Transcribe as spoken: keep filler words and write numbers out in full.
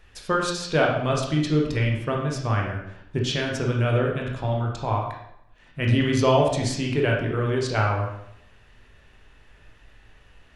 The first step must be to obtain from Miss Viner the chance of another and calmer talk, and he resolved to seek it at the earliest hour.